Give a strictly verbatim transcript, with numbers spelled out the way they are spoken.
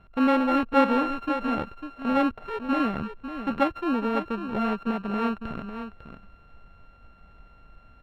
and then right there lost his head, and went quite mad, forgetting the words of wise Mother Nature.